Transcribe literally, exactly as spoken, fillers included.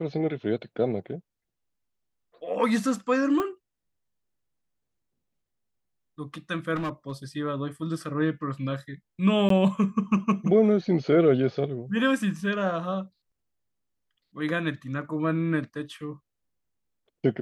Pero sí me refería a Tecama, ¿qué? ¡Oh, ¿y está Spider-Man? Loquita enferma, posesiva, doy full desarrollo de personaje. ¡No! Bueno, es sincera y es algo. Mire, sincera, ajá. Oigan, el tinaco va en el techo. ¿Qué